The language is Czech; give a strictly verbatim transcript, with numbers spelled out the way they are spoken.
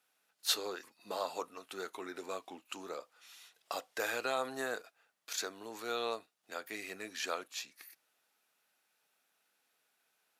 co má hodnotu jako lidová kultura. A tehdy mě přemluvil nějaký Hynek Žalčík.